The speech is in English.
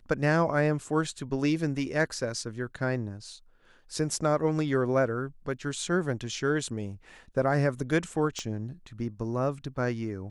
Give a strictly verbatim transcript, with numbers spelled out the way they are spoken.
But now I am forced to believe in the excess of your kindness, since not only your letter, but your servant assures me that I have the good fortune to be beloved by you.